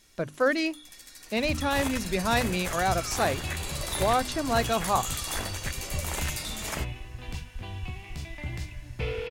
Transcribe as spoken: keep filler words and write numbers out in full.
But Ferdy, anytime he's behind me or out of sight, watch him like a hawk.